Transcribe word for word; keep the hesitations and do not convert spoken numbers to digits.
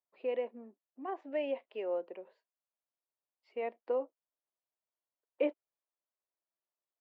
mujeres m- más bellas que otros, ¿cierto? Es-